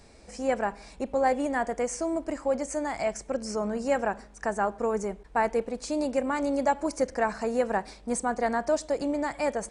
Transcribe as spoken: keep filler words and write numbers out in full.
евро, и половина от этой суммы приходится на экспорт в зону евро, сказал Проди. По этой причине Германия не допустит краха евро, несмотря на то, что именно эта